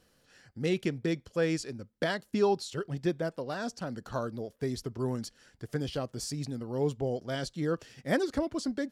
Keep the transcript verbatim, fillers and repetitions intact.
making big plays in the backfield. Certainly did that the last time the Cardinals faced the Bruins to finish out the season in the Rose Bowl last year, and has come up with some big